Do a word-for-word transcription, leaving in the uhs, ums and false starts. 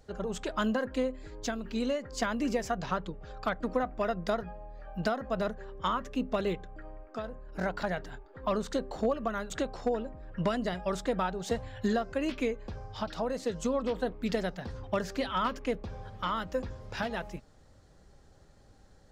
कर उसके अंदर के चमकीले चांदी जैसा धातु का टुकड़ा परत दर दर पदर आंत की प्लेट कर रखा जाता है और उसके खोल बना उसके खोल बन जाए और उसके बाद उसे लकड़ी के हथौड़े से जोर जोर से पीटा जाता है और इसके आंत के आंत फैल जाती है।